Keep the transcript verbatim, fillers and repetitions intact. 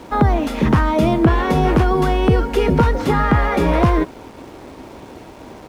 I admire the way you keep on trying.